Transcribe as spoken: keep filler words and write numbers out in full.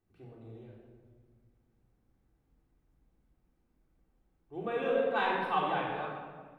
เพียงวันนี้หรือยังรู้ไหมเรื่องนั้นกลายเป็นข่าวใหญ่แล้ว